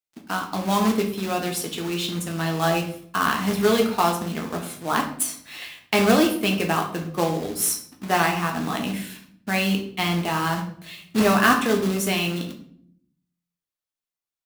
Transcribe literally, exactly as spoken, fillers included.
uh, along with a few other situations in my life, uh, has really caused me to reflect and really think about the goals that I have in life, right? And, uh, you know, after losing